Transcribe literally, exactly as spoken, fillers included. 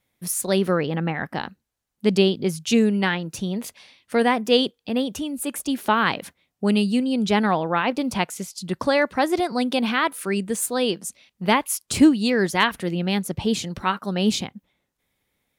slavery in America. The date is June nineteenth. For that date, in eighteen sixty-five, when a Union general arrived in Texas to declare President Lincoln had freed the slaves. That's two years after the Emancipation Proclamation.